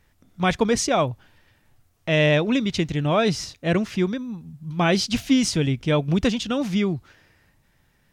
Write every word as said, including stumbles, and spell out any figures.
mais comercial. É, Um Limite Entre Nós era um filme mais difícil ali, que muita gente não viu.